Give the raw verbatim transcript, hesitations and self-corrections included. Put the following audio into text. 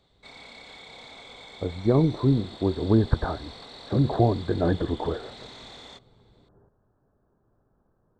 As Jiang Qun was away at the time, Sun Quan denied the request.